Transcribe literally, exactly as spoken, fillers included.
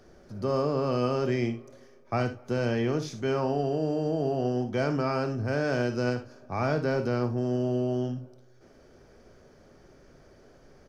داري حتى يشبعوا جمعا هذا عددهم.